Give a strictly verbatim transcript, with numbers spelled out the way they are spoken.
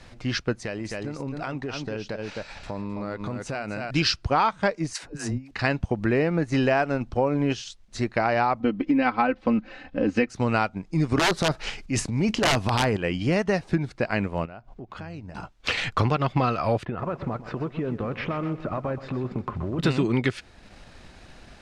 die Spezialisten und Angestellte von Konzernen. Die Sprache ist für sie kein Problem. Sie lernen Polnisch circa ja, innerhalb von äh, sechs Monaten. In Wrocław ist mittlerweile jeder fünfte Einwohner Ukrainer. Kommen wir nochmal auf den Arbeitsmarkt zurück hier in Deutschland. Arbeitslosenquote, mhm. so ungefähr.